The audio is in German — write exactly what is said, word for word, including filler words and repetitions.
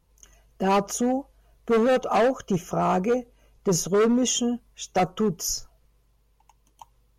Dazu gehört auch die Frage des römischen Statuts.